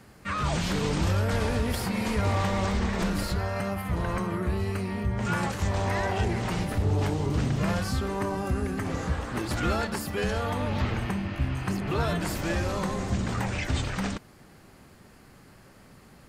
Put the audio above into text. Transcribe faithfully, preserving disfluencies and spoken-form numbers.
Spill, there's blood to spill.